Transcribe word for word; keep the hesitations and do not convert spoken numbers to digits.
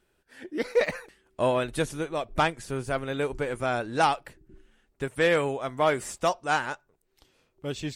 Yeah. Oh, and it just looked like Banks was having a little bit of uh, luck. Deville and Rose stopped that. But she's